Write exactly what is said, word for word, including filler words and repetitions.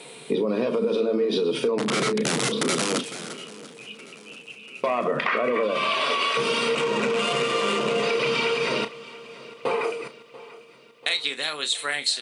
He's won a half a dozen Emmys as a film critic. Barber, right over there. Thank you. That was Frank.